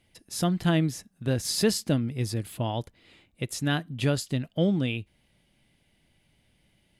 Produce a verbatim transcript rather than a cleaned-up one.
Sometimes the system is at fault. It's not just and only